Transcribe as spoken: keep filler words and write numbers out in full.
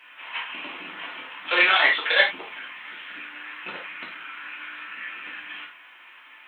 Very nice, okay?